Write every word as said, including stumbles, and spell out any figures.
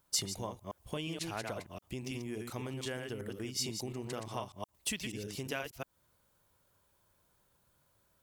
情况，欢迎查找并订阅 Common Gender 的微信公众账号，具体的添加